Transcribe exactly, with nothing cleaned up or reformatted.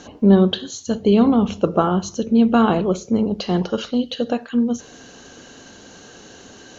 He noticed that the owner of the bar stood nearby, listening attentively to their conversation.